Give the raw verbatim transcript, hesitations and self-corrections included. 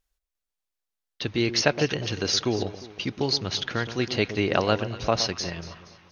To be accepted into the school, pupils must currently take the eleven plus exam.